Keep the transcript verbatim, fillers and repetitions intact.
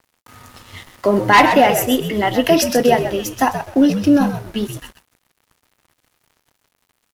Comparte así la rica historia de esta última vida.